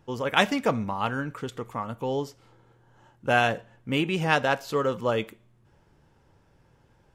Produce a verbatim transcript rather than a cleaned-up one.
like I think a modern Crystal Chronicles that maybe had that sort of like